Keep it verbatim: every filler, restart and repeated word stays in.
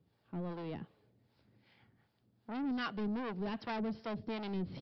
Hallelujah. I will not be moved. That's why we're still standing